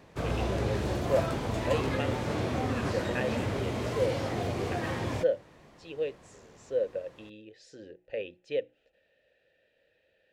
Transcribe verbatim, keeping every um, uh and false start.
可以帮助开颜色、蓝色、忌讳紫色的衣饰配件。